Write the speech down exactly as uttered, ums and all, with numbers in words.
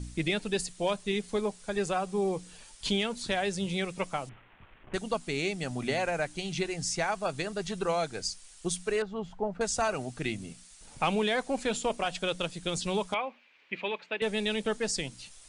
E dentro desse pote foi localizado quinhentos reais em dinheiro trocado. Segundo a P M, a mulher era quem gerenciava a venda de drogas. Os presos confessaram o crime. A mulher confessou a prática da traficância no local e falou que estaria vendendo entorpecente.